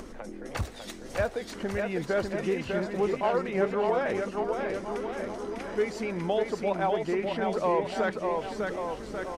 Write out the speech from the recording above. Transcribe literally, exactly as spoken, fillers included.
country, country. Ethics Committee Ethics investigation committee was already underway, underway, underway, facing multiple facing allegations multiple of sex of sex of sex.